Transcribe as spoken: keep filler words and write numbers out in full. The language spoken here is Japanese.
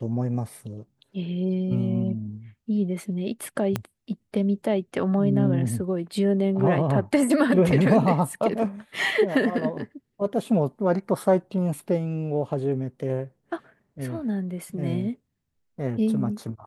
と思います。えうえ、ん。いいですね。いつかい行ってみたいって思いながらすうん。ごいじゅうねんぐらい経っああ、てしまってるんであすけど。あいや、あの、私も割と最近スペイン語を始めて、あ、えーそうなんですえーね。えーちまえーちま